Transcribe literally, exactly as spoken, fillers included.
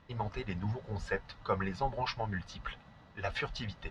Expérimenter les nouveaux concepts comme les embranchements multiples, la furtivité.